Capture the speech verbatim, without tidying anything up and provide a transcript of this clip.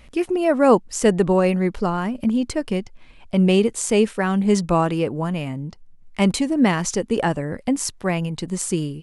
"Give me a rope," said the boy in reply, and he took it, and made it safe round his body at one end, and to the mast at the other, and sprang into the sea.